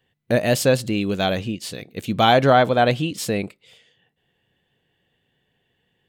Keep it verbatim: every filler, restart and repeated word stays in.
an S S D without a heatsink. If you buy a drive without a heatsink,